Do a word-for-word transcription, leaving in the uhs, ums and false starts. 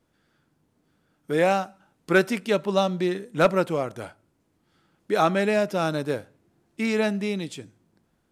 veya pratik yapılan bir laboratuvarda, bir ameliyathanede iğrendiğin için,